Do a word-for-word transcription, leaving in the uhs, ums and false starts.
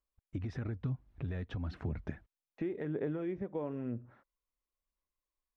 y que ese reto le ha hecho más fuerte. Sí, él, él lo dice con,